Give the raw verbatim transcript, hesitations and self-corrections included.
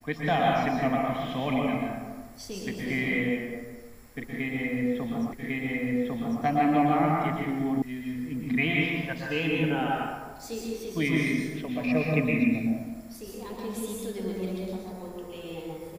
Questa sembra la più solida, sì, perché, perché, insomma, perché insomma, sta andando avanti, è più in crescita, sembra, sì, sì, sì, qui sì, insomma c'è ottimismo. Sì, anche il sito devo dire che è fatto molto bene.